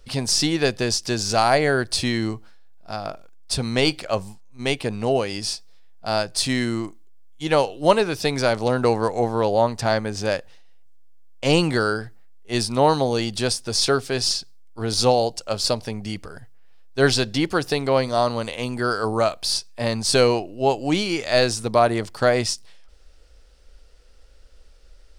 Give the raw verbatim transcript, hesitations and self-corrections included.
can see that this desire to uh, to make a make a noise, uh, to you know, one of the things I've learned over over a long time is that anger is normally just the surface result of something deeper. There's a deeper thing going on when anger erupts. And so what we as the body of Christ